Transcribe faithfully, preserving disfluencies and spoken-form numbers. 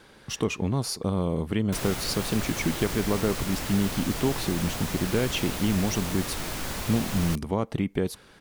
Что ж, у нас э, время остается совсем чуть-чуть. Я предлагаю подвести некий итог сегодняшней передачи и, может быть, ну, два, три, пять